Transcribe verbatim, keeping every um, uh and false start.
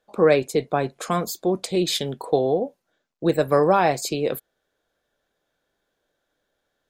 operated by Transportation Corps with a variety of